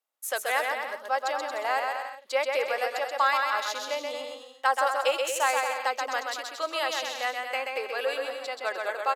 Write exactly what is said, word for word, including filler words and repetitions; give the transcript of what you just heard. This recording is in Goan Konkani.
सगळ्यात म्हत्वाचें म्हळ्यार जे टेबलाचे पांय आशिल्ले न्ही ताचो एक सायड ताची मातशी कमी आशिल्ल्यान तें टेबलूय मातशें गडगडपाक